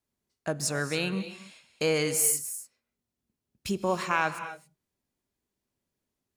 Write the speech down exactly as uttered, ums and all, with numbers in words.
observing is people have